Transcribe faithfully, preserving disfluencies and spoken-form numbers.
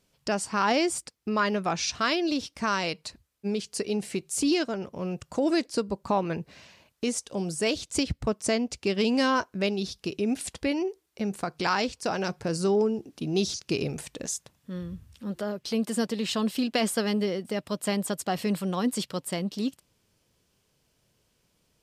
Das heißt, meine Wahrscheinlichkeit, mich zu infizieren und Covid zu bekommen, ist um sechzig Prozent geringer, wenn ich geimpft bin, im Vergleich zu einer Person, die nicht geimpft ist. Hm. Und da klingt es natürlich schon viel besser, wenn de, der Prozentsatz bei fünfundneunzig Prozent liegt.